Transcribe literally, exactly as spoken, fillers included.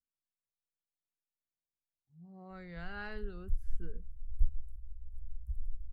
哦，原来如此。